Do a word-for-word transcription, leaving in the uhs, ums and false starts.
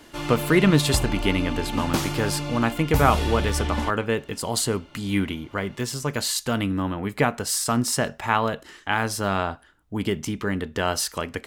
But freedom is just the beginning of this moment, because when I think about what is at the heart of it, it's also beauty, right? This is like a stunning moment. We've got the sunset palette as uh, we get deeper into dusk, like the